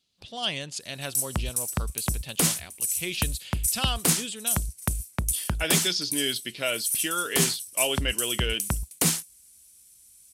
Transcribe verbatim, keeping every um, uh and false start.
appliance and has more general purpose potential applications. Tom, news or not? I think this is news because Pure is always made really good